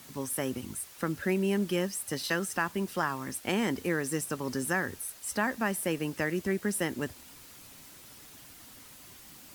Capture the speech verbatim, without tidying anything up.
savings. From premium gifts to show-stopping flowers and irresistible desserts, start by saving thirty-three percent with